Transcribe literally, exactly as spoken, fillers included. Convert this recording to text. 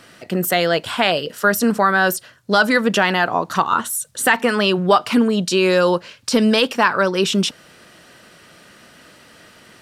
I can say like, hey, first and foremost, love your vagina at all costs. Secondly, what can we do to make that relationship